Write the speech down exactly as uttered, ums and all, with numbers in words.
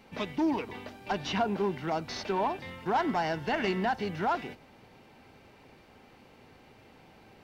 for Doolittle. A jungle drugstore run by a very nutty druggie.